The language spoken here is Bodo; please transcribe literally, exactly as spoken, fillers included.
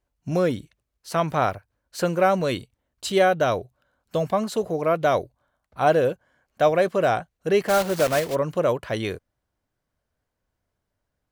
मै, साम्भार, सोंग्रा मै, थिया दाउ, दंफां सौख'ग्रा दाउ आरो दावराइफोरा रैखा होजानाय अरनफोराव थायो।